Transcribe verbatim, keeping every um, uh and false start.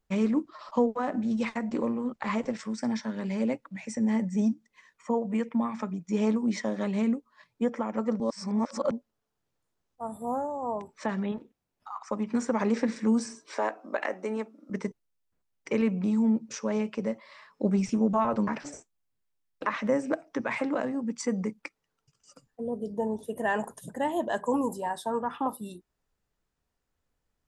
له. هو بيجي حد يقول له هات الفلوس انا اشغلها لك بحيث انها تزيد، فهو بيطمع فبيديها له ويشغلها له، يطلع الراجل بوظها. اها. فاهمين؟ فبيتنصب عليه في الفلوس، فبقى الدنيا بتتقلب بيهم شويه كده وبيسيبوا بعض ومش عارفه. الاحداث بقى بتبقى حلوه قوي وبتشدك. حلوة جدا الفكرة، انا كنت فاكراها هيبقى كوميدي عشان رحمة فيه.